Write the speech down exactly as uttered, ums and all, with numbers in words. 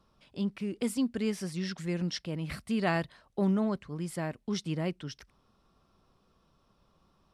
em que as empresas e os governos querem retirar ou não atualizar os direitos de